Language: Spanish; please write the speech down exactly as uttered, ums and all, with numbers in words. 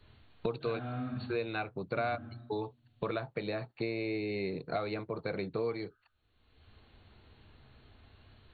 por todo el Ah, tema del ah, narcotráfico, por las peleas que habían por territorio.